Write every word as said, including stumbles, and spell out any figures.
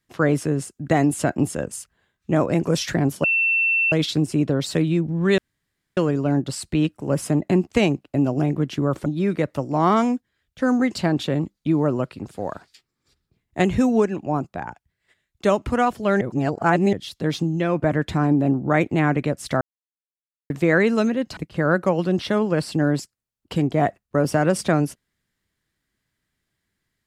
phrases, then sentences. No English translations either. So you really, really learn to speak, listen, and think in the language you are from. You get the long-term retention you are looking for. And who wouldn't want that? Don't put off learning a language. There's no better time than right now to get started. Very limited time. The Kara Goldin Show listeners can get Rosetta Stone's